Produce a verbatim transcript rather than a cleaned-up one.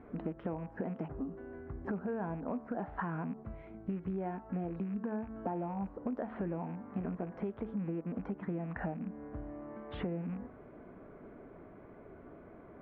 Entwicklung zu entdecken, zu hören und zu erfahren, wie wir mehr Liebe, Balance und Erfüllung in unserem täglichen Leben integrieren können. Schön,